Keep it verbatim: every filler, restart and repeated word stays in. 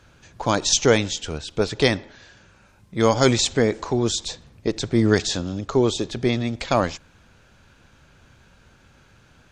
quite strange to us. But again, your Holy Spirit caused it to be written and caused it to be an encouragement.